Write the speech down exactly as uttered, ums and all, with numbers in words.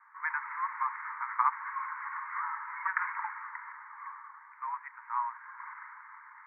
Wenn das irgendwas erfasst, niemand ist drum. So sieht es aus.